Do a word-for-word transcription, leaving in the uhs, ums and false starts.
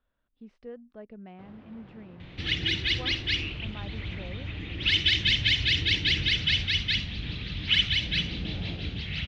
He stood like a man in a dream. What? Am I betrayed?